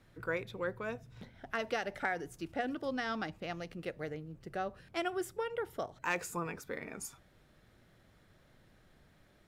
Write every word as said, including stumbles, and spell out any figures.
great to work with. I've got a car that's dependable now. My family can get where they need to go. And it was wonderful. Excellent experience.